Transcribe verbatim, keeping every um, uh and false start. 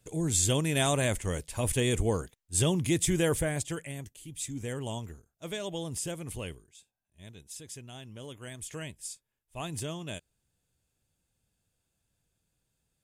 or zoning out after a tough day at work, Zone gets you there faster and keeps you there longer. Available in seven flavors and in six and nine milligram strengths. Find Zone at